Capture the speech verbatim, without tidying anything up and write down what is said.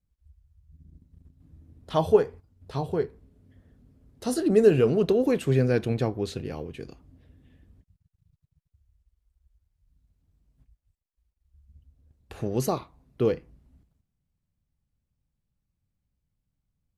他会，他会，他这里面的人物都会出现在宗教故事里啊，我觉得。菩萨，对，